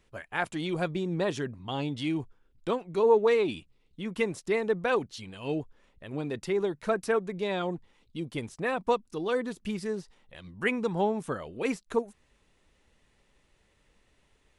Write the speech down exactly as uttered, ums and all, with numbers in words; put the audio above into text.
But after you have been measured, mind you, don't go away. You can stand about, you know, and when the tailor cuts out the gown, you can snap up the largest pieces and bring them home for a waistcoat.